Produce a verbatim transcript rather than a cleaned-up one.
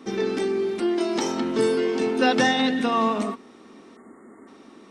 แสดงตัว